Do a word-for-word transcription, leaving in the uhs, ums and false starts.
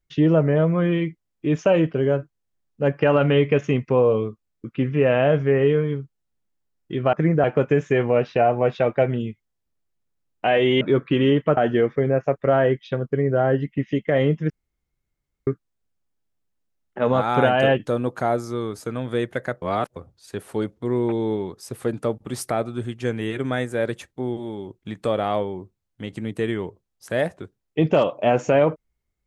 mochila mesmo e, e sair, tá ligado? Daquela meio que assim, pô, o que vier, veio e, e vai trindar acontecer, vou achar, vou achar o caminho. Aí eu queria ir pra Trindade, eu fui nessa praia aí que chama Trindade, que fica entre. É uma Ah, então, praia. então no caso, você não veio pra capital, pô. Você foi pro, você foi então pro estado do Rio de Janeiro, mas era tipo litoral, meio que no interior, certo? Então, essa é o